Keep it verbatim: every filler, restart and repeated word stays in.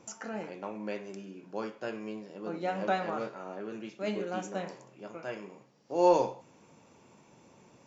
I now man already. Boy time means haven't haven't haven't uh, haven't reach puberty now. Young time. Oh.